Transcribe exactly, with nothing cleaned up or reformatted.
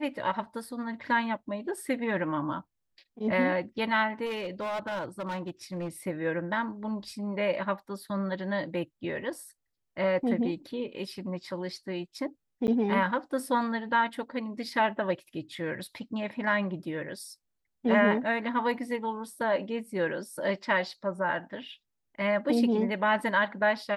Evet, hafta sonları plan yapmayı da seviyorum ama. Hı hı. Ee, genelde doğada zaman geçirmeyi seviyorum ben. Bunun için de hafta sonlarını bekliyoruz. Ee, Hı hı. tabii ki eşimle çalıştığı için. Hı Ee, hı. hafta sonları daha çok hani dışarıda vakit geçiriyoruz. Pikniğe falan gidiyoruz. Hı Ee, hı. öyle hava güzel olursa geziyoruz. Ee, çarşı pazardır. Ee, bu Hı hı. şekilde bazen arkadaşlar